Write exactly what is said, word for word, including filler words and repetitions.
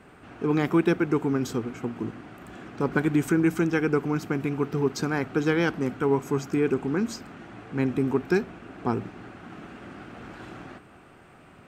এবং একই টাইপের ডকুমেন্টস হবে সবগুলো। তো আপনাকে ডিফারেন্ট ডিফারেন্ট জায়গায় ডকুমেন্টস মেনটেন করতে হচ্ছে না, একটা জায়গায় আপনি একটা ওয়ার্কফোর্স দিয়ে ডকুমেন্টস মেনটেন করতে পারবেন।